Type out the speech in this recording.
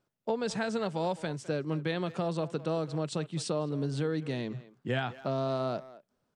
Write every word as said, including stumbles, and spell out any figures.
Ole Miss has enough offense that when Bama calls off the dogs, much like you saw in the Missouri game. Yeah. Uh,